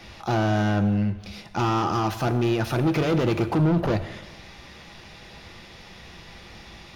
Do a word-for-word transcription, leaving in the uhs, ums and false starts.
ehm, a, a farmi, a farmi credere che comunque